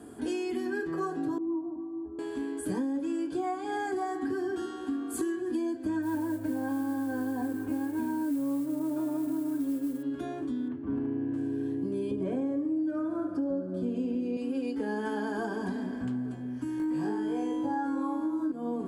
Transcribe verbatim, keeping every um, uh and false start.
いることさりげなく告げたかったのににねんの時が変えたもの